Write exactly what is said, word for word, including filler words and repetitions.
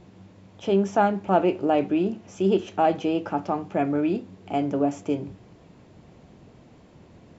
Cheng San Public Library C H I J Katong Primary and The Westin